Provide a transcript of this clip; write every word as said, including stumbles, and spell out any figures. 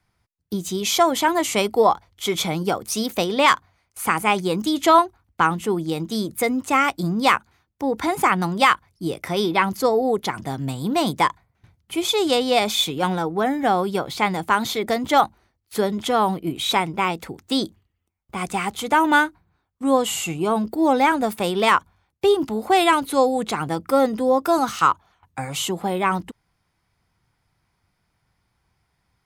以及受伤的水果制成有机肥料，撒在盐地中，帮助盐地增加营养。不喷洒农药，也可以让作物长得美美的。居士爷爷使用了温柔友善的方式耕种，尊重与善待土地。大家知道吗？若使用过量的肥料，并不会让作物长得更多更好，而是会让